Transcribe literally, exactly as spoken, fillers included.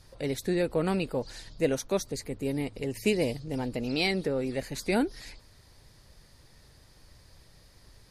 El estudio económico de los costes que tiene el C I D E de mantenimiento y de gestión